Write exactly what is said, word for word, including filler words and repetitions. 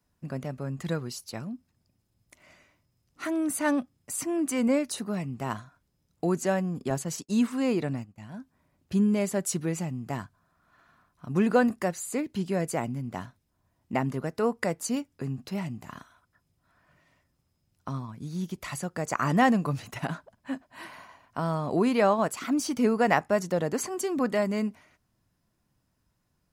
건데 한번 들어보시죠. 항상 승진을 추구한다. 오전 여섯 시 이후에 일어난다. 빚내서 집을 산다. 물건값을 비교하지 않는다. 남들과 똑같이 은퇴한다. 어, 이 다섯 가지 안 하는 겁니다. 어, 오히려 잠시 대우가 나빠지더라도 승진보다는